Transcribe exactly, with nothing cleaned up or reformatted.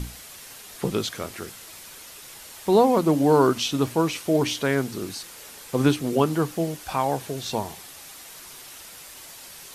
for this country. Below are the words to the first four stanzas of this wonderful, powerful song.